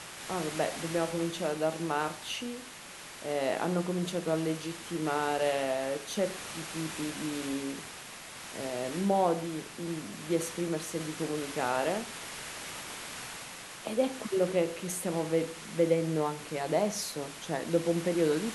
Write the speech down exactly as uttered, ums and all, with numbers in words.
Ah, vabbè, dobbiamo cominciare ad armarci. Eh, hanno cominciato a legittimare certi tipi di eh, modi di, di esprimersi e di comunicare. Ed è quello che, che stiamo ve- vedendo anche adesso, cioè dopo un periodo di